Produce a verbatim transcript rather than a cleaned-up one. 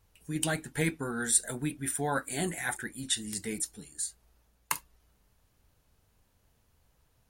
We'd like the papers a week before and after each of these dates, please.